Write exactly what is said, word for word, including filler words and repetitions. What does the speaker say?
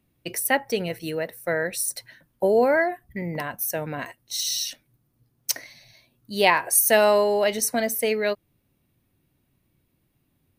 accepting of you at first, or not so much. Yeah, so I just want to say real